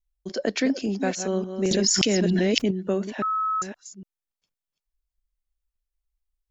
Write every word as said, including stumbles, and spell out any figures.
a drinking vessel made of skin in both hands.